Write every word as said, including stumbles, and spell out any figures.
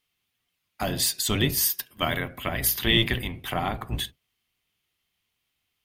Als Solist war er Preisträger in Prag und